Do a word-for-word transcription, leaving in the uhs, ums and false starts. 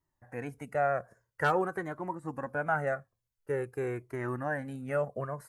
característica, cada uno tenía como que su propia magia, que, que, que uno de niño, uno